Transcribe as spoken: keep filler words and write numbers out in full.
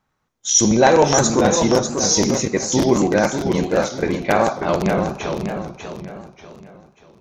Su milagro más conocido se dice que tuvo lugar mientras predicaba a una muchedumbre.